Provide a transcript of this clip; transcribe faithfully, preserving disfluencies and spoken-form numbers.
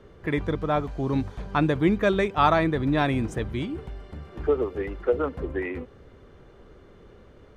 கிடைத்திருப்பதாக கூறும் அந்த விண்கல்லை ஆராய்ந்த விஞ்ஞானியின் செவ்வி